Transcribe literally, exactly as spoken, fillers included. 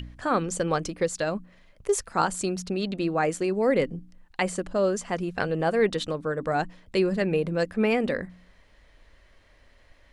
"Come," said Monte Cristo, "this cross seems to me to be wisely awarded. I suppose, had he found another additional vertebra, they would have made him a commander."